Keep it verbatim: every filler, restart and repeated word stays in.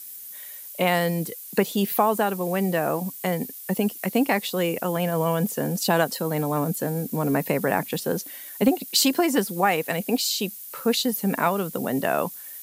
And but he falls out of a window, and I think I think actually Elena Lowenson, shout out to Elena Lowenson, one of my favorite actresses. I think she plays his wife, and I think she pushes him out of the window